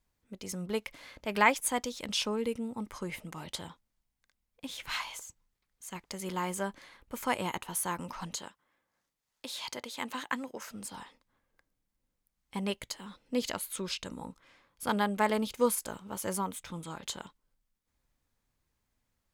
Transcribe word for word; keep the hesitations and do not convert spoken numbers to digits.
mit diesem Blick, der gleichzeitig entschuldigen und prüfen wollte. »Ich weiß«, sagte sie leise, bevor er etwas sagen konnte. »Ich hätte dich einfach anrufen sollen.« Er nickte, nicht aus Zustimmung, sondern weil er nicht wusste, was er sonst tun sollte.